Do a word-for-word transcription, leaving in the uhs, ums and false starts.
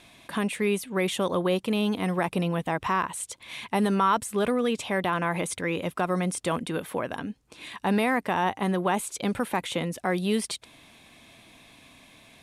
country's racial awakening and reckoning with our past. And the mobs literally tear down our history if governments don't do it for them. America and the West's imperfections are used